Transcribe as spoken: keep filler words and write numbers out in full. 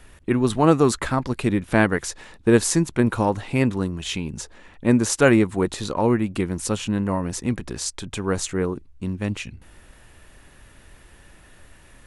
It was one of those complicated fabrics that have since been called handling machines, and the study of which has already given such an enormous impetus to terrestrial invention.